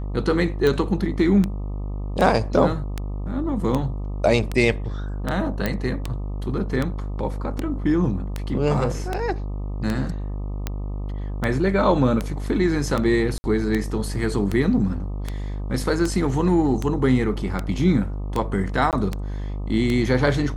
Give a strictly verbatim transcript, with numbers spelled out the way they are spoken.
Eu também, eu tô com trinta e um. Ah, então. É, é novão. Tá em tempo. É, tá em tempo. Tudo é tempo. Pode ficar tranquilo, mano. Fique em uhum. paz. É. Né? Mas legal, mano. Fico feliz em saber as coisas estão se resolvendo, mano. Mas faz assim, eu vou no, vou no banheiro aqui rapidinho. Tô apertado. E já já a gente